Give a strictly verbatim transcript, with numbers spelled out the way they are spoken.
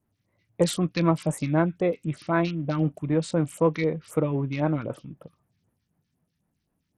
Es un tema fascinante y Fine da un curioso enfoque freudiano al asunto.